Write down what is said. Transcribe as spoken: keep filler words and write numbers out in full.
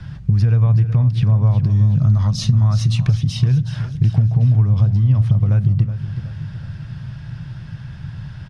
Vous allez avoir des plantes qui vont avoir des, un enracinement assez superficiel, les concombres, le radis, enfin voilà, des, des,